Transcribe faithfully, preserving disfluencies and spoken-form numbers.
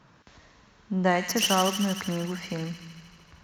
дайте жалобную книгу фильм